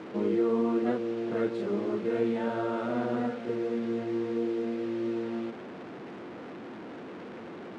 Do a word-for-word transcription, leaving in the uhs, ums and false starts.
यो न प्रचोदयात्।